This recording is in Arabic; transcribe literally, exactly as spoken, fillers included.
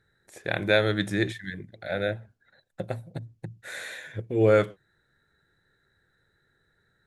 يعني ده ما بيتزهقش منه انا. و